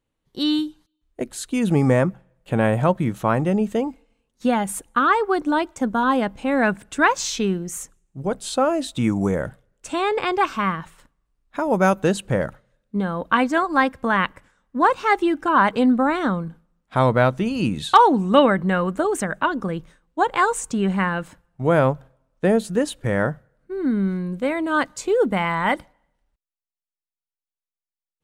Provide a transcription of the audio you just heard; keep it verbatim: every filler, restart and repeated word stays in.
E. Excuse me, ma'am. Can I help you find anything? Yes, I would like to buy a pair of dress shoes. What size do you wear? Ten and a half. How about this pair? No, I don't like black. What have you got in brown? How about these? Oh, Lord, no, those are ugly. What else do you have? Well, there's this pair. Hmm, they're not too bad.